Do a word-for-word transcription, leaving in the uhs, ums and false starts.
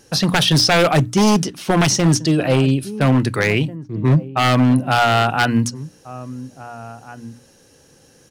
Interesting question. So I did, for my sins, do a film degree, mm-hmm. um, uh, and um, uh, and